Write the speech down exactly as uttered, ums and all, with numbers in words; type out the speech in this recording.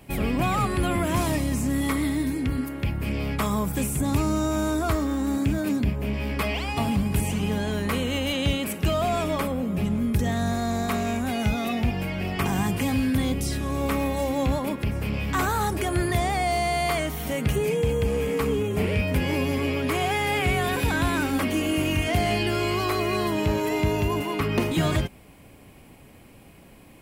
from the rising of the sun until it's going down. Agamneto, Agamnefegi.